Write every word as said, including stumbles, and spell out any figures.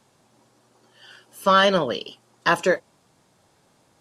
Finally, after